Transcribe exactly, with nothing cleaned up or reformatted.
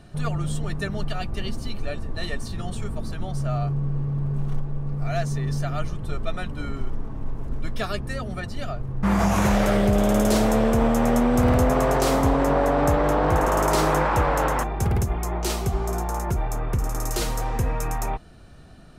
Le son est tellement caractéristique, là il y a le silencieux, forcément ça, voilà, ça rajoute pas mal de, de caractère, on va dire.